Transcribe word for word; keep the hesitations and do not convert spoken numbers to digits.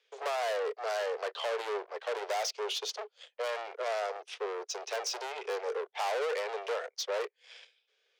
my my my cardio my cardiovascular system, and um, for its intensity and uh, power and endurance, right?